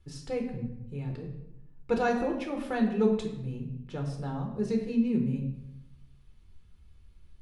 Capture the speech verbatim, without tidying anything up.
"Mistaken," he added. "But I thought your friend looked at me just now as if he knew me."